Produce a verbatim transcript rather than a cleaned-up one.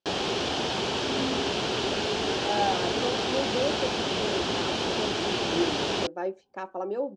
Vai ficar, falar: "Meu